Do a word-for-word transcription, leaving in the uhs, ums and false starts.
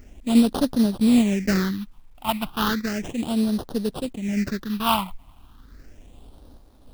When the chicken is nearly done, add the fried rice and onions to the chicken and cook them dry.